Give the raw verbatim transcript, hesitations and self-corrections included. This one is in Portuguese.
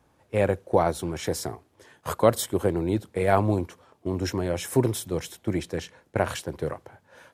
era quase uma exceção. Recorde-se que o Reino Unido é há muito um dos maiores fornecedores de turistas para a restante Europa.